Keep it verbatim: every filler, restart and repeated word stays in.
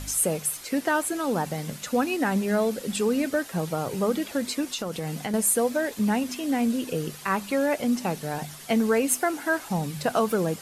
sixth, two thousand eleven, twenty-nine-year-old Julia Burkova loaded her two children in a silver nineteen ninety-eight Acura Integra and raced from her home to Overlake